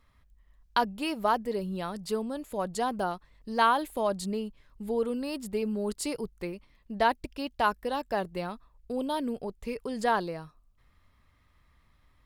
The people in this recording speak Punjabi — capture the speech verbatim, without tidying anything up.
ਅੱਗੇ ਵਧ ਰਹੀਆਂ ਜਰਮਨ ਫੌਜਾਂ ਦਾ ਲਾਲ ਫੌਜ ਨੇ ਵੋਰੋਨੇਝ ਦੇ ਮੋਰਚੇ ਉੱਤੇ ਡਟ ਕੇ ਟਾਕਰਾ ਕਰਦਿਆਂ ਉਨ੍ਹਾਂ ਨੂੰ ਉੱਥੇ ਉਲਝਾ ਲਿਆ।